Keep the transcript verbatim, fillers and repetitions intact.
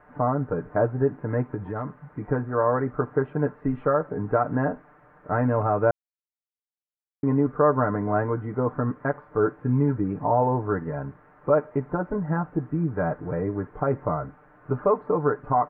fond but hesitant to make the jump because you're already proficient at C Sharp and dot net? I know how that is. In a new programming language, you go from expert to newbie all over again. But it doesn't have to be that way with Python. The folks over at Talk